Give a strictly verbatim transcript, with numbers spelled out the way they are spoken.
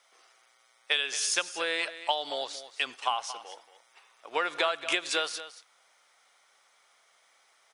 It is simply almost impossible. The Word of God gives us